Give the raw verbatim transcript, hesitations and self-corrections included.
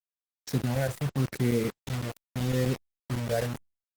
se llama así porque eh, fue el lugar en